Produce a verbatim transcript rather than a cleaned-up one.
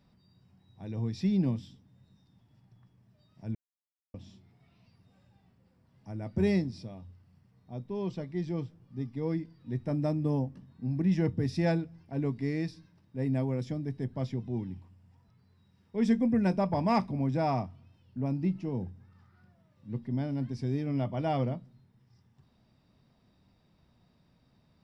a los vecinos, a, los, a la prensa, a todos aquellos de que hoy le están dando un brillo especial a lo que es la inauguración de este espacio público. Hoy se cumple una etapa más, como ya lo han dicho los que me han antecedido en la palabra.